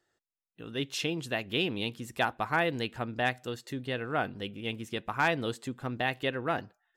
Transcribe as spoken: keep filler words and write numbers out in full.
you know, they changed that game. Yankees got behind, they come back, those two get a run. The Yankees get behind, those two come back, get a run.